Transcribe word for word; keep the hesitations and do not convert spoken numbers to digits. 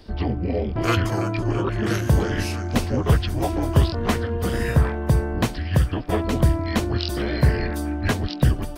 The wall echoed where he lay. Before I to a focused night and day. With the end of my morning, it was day. It was still with